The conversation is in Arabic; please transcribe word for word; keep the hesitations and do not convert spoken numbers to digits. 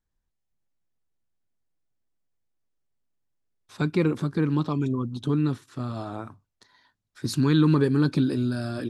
فاكر فاكر المطعم اللي وديته لنا في في اسمه ايه اللي هم بيعملوا لك ال- ال-